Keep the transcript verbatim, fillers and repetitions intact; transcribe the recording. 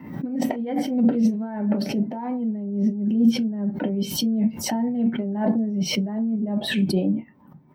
Мы настоятельно призываем после Танина незамедлительно провести неофициальное пленарное заседание для обсуждения.